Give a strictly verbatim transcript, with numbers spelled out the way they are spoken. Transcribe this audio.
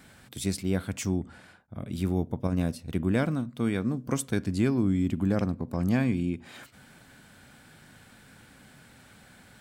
То есть если я хочу его пополнять регулярно, то я ну, просто это делаю и регулярно пополняю. И